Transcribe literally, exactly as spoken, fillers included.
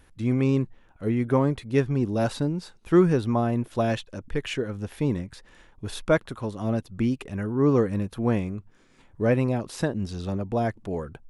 Do you mean, are you going to give me lessons? Through his mind flashed a picture of the phoenix, with spectacles on its beak and a ruler in its wing, writing out sentences on a blackboard.